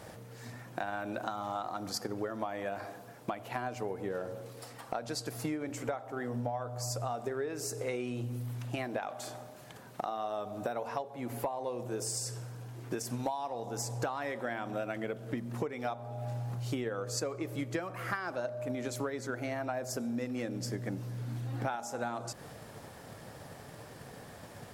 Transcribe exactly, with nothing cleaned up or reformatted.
And uh, I'm just going to wear my uh, my casual here. Uh, just a few introductory remarks. Uh, there is a handout um, that'll help you follow this this model, this diagram that I'm going to be putting up here. So if you don't have it, can you just raise your hand? I have some minions who can pass it out.